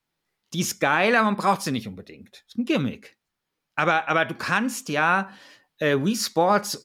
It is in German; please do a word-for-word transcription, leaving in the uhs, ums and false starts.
Die ist geil, aber man braucht sie nicht unbedingt. Das ist ein Gimmick. Aber, aber du kannst ja äh, Wii Sports